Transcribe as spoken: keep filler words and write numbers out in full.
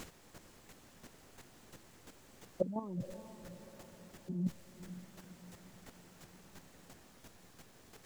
Đúng rồi. Ừm.